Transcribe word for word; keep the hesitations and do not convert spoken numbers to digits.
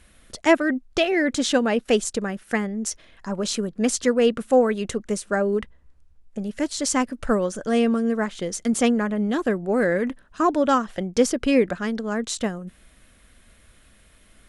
ever dare to show my face to my friends. I wish you had missed your way before you took this road." Then he fetched a sack of pearls that lay among the rushes, and saying not another word, hobbled off and disappeared behind a large stone.